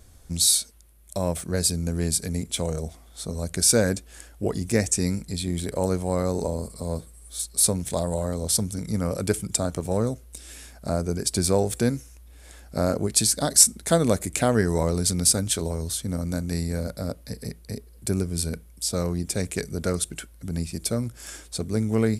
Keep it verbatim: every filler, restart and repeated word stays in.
of resin there is in each oil. So like I said, what you're getting is usually olive oil or, or sunflower oil or something, you know, a different type of oil uh, that it's dissolved in, uh, which is kind of like a carrier oil is an essential oils, you know, and then the uh, uh, it, it delivers it. So you take it, the dose beneath your tongue, sublingually,